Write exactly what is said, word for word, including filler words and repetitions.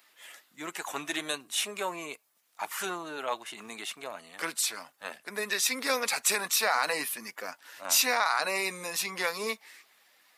이렇게 건드리면 신경이 아프라고 있는 게 신경 아니에요? 그렇죠. 네. 근데 이제 신경 자체는 치아 안에 있으니까 네. 치아 안에 있는 신경이